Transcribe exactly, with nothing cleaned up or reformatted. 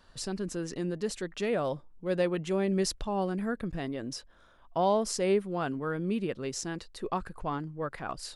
sentences in the district jail, where they would join Miss Paul and her companions. All save one were immediately sent to Occoquan Workhouse.